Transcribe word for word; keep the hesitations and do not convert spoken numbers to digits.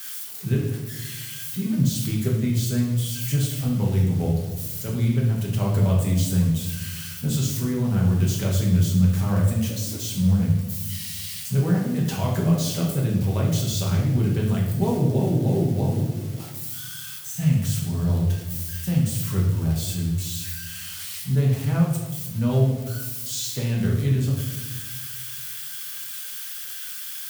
To even speak of these things, just unbelievable that we even have to talk about these things. Missus Friel and I were discussing this in the car, I think just this morning. That we're having to talk about stuff that in polite society would have been like, whoa, whoa, whoa, whoa. Thanks, world. Thanks, progressives. They have no standard. It is a...